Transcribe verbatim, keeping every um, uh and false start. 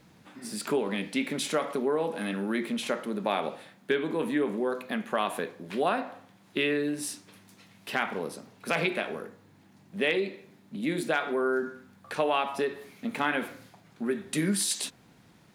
This is cool. We're going to deconstruct the world and then reconstruct it with the Bible. Biblical view of work and profit. What is capitalism? Because I hate that word. They used that word, co-opted, and kind of reduced